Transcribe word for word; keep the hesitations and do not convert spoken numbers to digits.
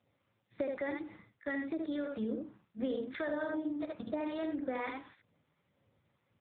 second consecutive week following the Italian Grand